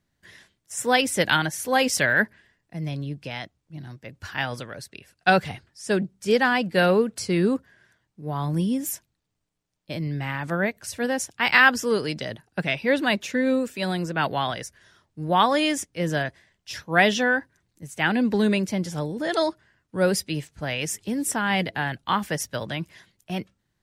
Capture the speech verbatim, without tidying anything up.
slice it on a slicer, and then you get, you know, big piles of roast beef. Okay, so did I go to Wally's in Mavericks for this? I absolutely did. Okay, here's my true feelings about Wally's. Wally's is a treasure. It's down in Bloomington, just a little roast beef place inside an office building. And